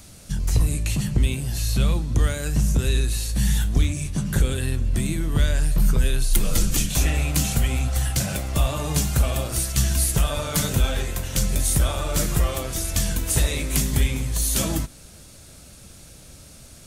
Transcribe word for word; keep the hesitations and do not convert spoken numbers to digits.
Take me so breathless, we could be reckless, but you change me at all costs. Starlight and star-crossed, take me so